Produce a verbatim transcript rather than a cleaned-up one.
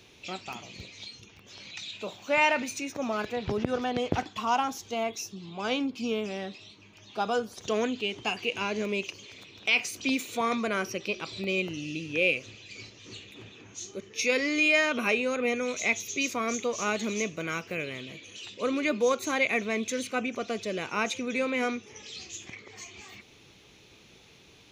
तो खैर अब इस चीज़ को मारते हैं गोली। और मैंने अट्ठारह स्टैक्स माइन किए हैं कबल स्टोन के, ताकि आज हम एक एक्सपी फार्म बना सकें अपने लिए। तो चलिए भाई और बहनों, एक्सपी फार्म तो आज हमने बना कर रहना है। और मुझे बहुत सारे एडवेंचर्स का भी पता चला। आज की वीडियो में हम